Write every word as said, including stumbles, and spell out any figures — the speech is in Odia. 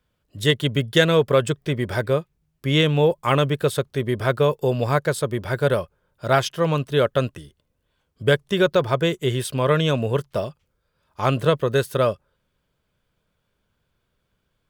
ଯେ କି ବିଜ୍ଞାନ ଓ ପ୍ରଯୁକ୍ତି ବିଭାଗ, ପିଏମ୍ଓ, ଆଣବିକ ଶକ୍ତି ବିଭାଗ ଓ ମହାକାଶ ବିଭାଗର ରାଷ୍ଟ୍ରମନ୍ତ୍ରୀ ଅଟନ୍ତି। ବ୍ୟକ୍ତିଗତ ଭାବେ ଏହି ସ୍ମରଣୀୟ ମୁହୂର୍ତ୍ତ ଆନ୍ଧ୍ରପ୍ରଦେଶର